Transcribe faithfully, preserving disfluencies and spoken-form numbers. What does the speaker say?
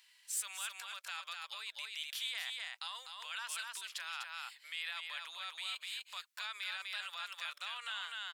समर्थ मुताबिक ओए दिखी है आऊं बड़ा संतुष्ट हा। मेरा बटुआ भी पक्का मेरा धन्नवाद करदा होना।